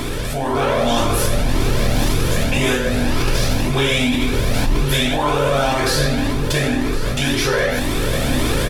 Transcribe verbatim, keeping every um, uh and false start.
for that month. And we make more antibiotics and didn't do the trick.